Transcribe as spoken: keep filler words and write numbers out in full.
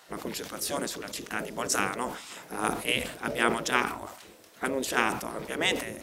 una concentrazione sulla città di Bolzano eh, e abbiamo già annunciato ampiamente